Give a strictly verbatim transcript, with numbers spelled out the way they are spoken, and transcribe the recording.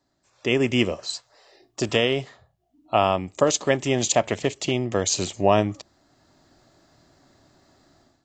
Daily Devos. Today, um, First Corinthians chapter fifteen, verses one.